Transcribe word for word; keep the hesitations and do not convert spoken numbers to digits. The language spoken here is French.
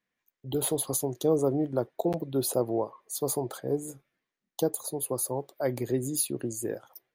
deux cent soixante-quinze avenue de la Combe de Savoie, soixante-treize, quatre cent soixante à Grésy-sur-Isère